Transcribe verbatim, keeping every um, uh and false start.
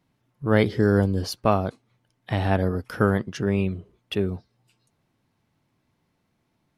Right here on this spot, I had a recurrent dream, too.